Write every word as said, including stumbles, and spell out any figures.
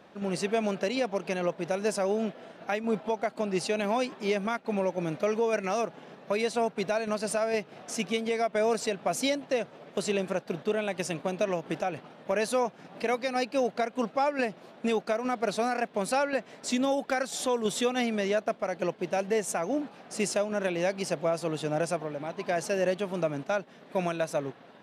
El municipio de Montería, porque en el hospital de Sahagún hay muy pocas condiciones hoy y es más, como lo comentó el gobernador, hoy esos hospitales no se sabe si quién llega peor, si el paciente o si la infraestructura en la que se encuentran los hospitales. Por eso creo que no hay que buscar culpables ni buscar una persona responsable, sino buscar soluciones inmediatas para que el hospital de Sahagún sí sea una realidad y se pueda solucionar esa problemática, ese derecho fundamental como es la salud.